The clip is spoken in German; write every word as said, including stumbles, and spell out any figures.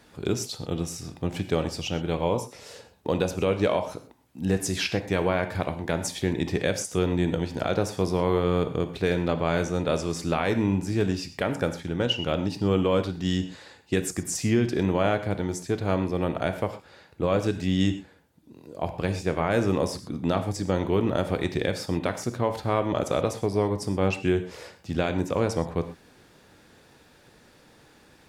ist. Das, man fliegt ja auch nicht so schnell wieder raus. Und das bedeutet ja auch, letztlich steckt ja Wirecard auch in ganz vielen E T Fs drin, die in irgendwelchen Altersvorsorgeplänen dabei sind. Also es leiden sicherlich ganz, ganz viele Menschen, gerade nicht nur Leute, die jetzt gezielt in Wirecard investiert haben, sondern einfach Leute, die auch berechtigterweise und aus nachvollziehbaren Gründen einfach E T Fs vom DAX gekauft haben, als Altersvorsorge zum Beispiel, die leiden jetzt auch erstmal kurz.